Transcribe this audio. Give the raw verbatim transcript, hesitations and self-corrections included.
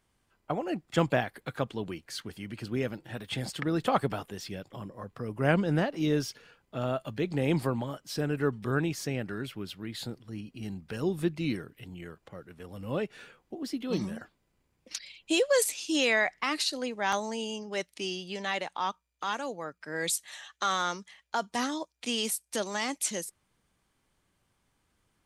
I want to jump back a couple of weeks with you because we haven't had a chance to really talk about this yet on our program, and that is uh, a big name. Vermont Senator Bernie Sanders was recently in Belvidere in your part of Illinois. What was he doing mm-hmm. there? He was here actually rallying with the United Auto Workers um, about the Stellantis